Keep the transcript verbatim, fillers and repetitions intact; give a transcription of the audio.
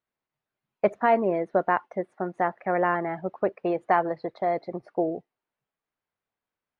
Its pioneers were Baptists from South Carolina who quickly established a church and school.